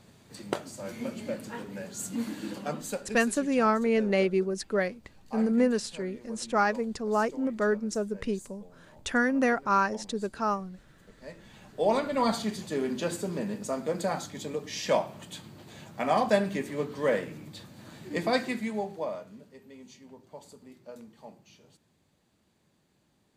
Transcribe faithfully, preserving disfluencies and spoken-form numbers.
That side much better than this. Um, so Defense of the Army and Navy was great, and the ministry, in striving to lighten the burdens of the people, turned their eyes to the colony. Okay. All I'm going to ask you to do in just a minute is I'm going to ask you to look shocked, and I'll then give you a grade. If I give you a one, it means you were possibly unconscious.